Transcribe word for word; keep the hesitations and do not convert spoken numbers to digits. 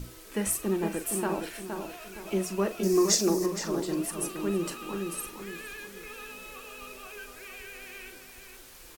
This in and of itself is what emotional intelligence is pointing towards.